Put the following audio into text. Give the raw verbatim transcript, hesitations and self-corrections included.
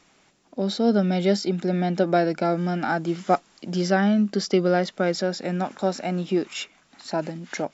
also the measures implemented by the government are designed to stabilise prices and not cause any huge sudden drop